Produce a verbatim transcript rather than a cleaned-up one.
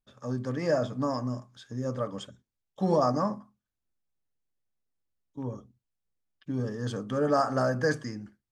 Auditorías, no, no, sería otra cosa. Cuba, ¿no? Cuba. Q A, eso. Tú eres la, la de testing.